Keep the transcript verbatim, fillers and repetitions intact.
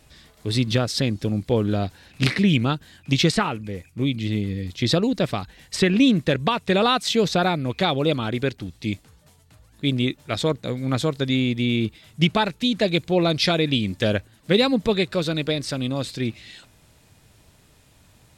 così già sentono un po' il, il clima. Dice salve, Luigi ci saluta e fa: se l'Inter batte la Lazio saranno cavoli amari per tutti. Quindi la sorta, una sorta di, di, di partita che può lanciare l'Inter. Vediamo un po' che cosa ne pensano i nostri